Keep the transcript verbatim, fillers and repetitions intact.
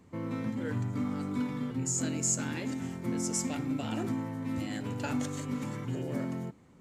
Put it on the sunny side. There's a spot in the bottom and the top for